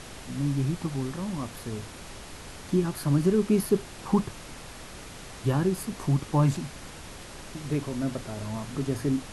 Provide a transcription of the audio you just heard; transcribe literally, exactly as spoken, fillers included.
मैं यही तो बोल रहा हूँ आपसे कि आप समझ रहे हो कि इससे फूड, यार इससे फूड पॉइजन। देखो मैं बता रहा हूँ आपको, जैसे